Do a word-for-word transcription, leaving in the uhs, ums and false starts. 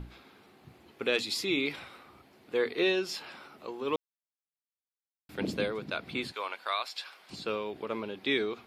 But as you see, there is a little difference there with that piece going across. So what I'm going to do